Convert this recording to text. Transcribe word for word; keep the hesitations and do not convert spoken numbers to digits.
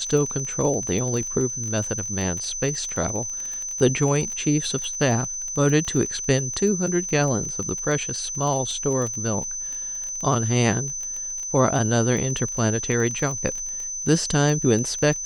still controlled the only proven method of manned space travel, the Joint Chiefs of Staff voted to expend two hundred gallons of the precious small store of milk on hand for another interplanetary junket, this time to inspect